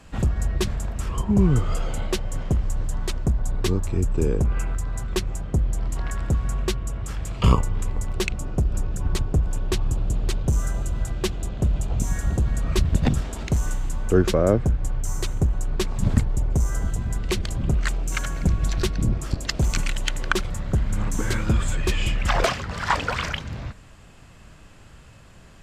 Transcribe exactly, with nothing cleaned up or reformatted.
Whew. Look at that. Three five.